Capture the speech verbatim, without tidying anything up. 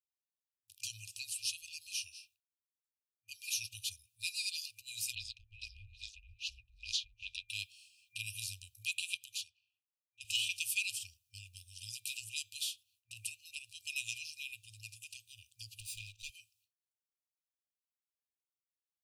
Και αμαρτάνθουσα με μίσος. Με μίσος το ξέρω. Δεν ήθελα να το ήθελα να το μιλάμε. Δεν ήθελα να συμμετάσχει. Γιατί και νομίζεις να πει. Μπήκε και παίξε. Και το ενδιαφέρει αυτό ο Ολυμπιακός. Δηλαδή και το βλέπεις τον τρόπο με τον οποίο πανηγυρίζουν οι επιθετικοί τα γκολ. Από το Φιλιππίδη.